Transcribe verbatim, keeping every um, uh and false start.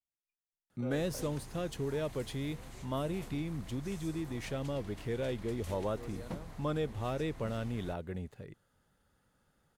મેં સંસ્થા છોડ્યા પછી મારી ટીમ જુદી જુદી દિશામાં વિખેરાઈ ગઈ હોવાથી મને ભારેપણાની લાગણી થઈ.